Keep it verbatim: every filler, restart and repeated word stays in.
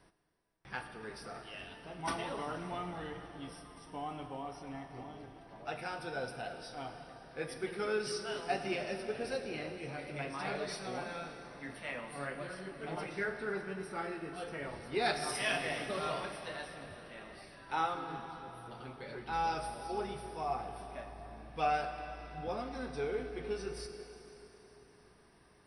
have to restart. Yeah. That Marble Tails. Garden one where you spawn the boss in Act One. I can't do that as Tails. Oh. It's because at the it's because at the end you have to make Tails spawn. Your Tails. All right. Once a character has been decided, it's Tails. Yes. Yeah. Okay. Uh, what's the estimate for Tails? Um. Uh, forty-five. Okay. But what I'm going to do, because it's